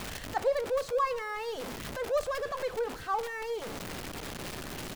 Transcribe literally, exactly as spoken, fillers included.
แต่พี่เป็นผู้ช่วยไงเป็นผู้ช่วยก็ต้องไปคุยกับเขาไง